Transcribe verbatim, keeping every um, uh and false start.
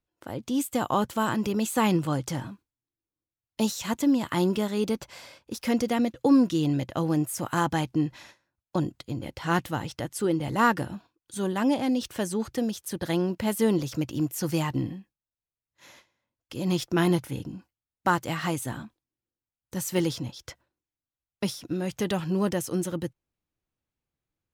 weil dies der Ort war, an dem ich sein wollte. Ich hatte mir eingeredet, ich könnte damit umgehen, mit Owen zu arbeiten, und in der Tat war ich dazu in der Lage, solange er nicht versuchte, mich zu drängen, persönlich mit ihm zu werden. »Geh nicht meinetwegen«, bat er heiser. »Das will ich nicht. Ich möchte doch nur, dass unsere Beziehung